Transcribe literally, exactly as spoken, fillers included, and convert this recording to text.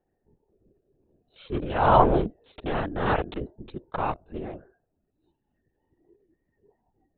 сериалы с леонардо ди каприо.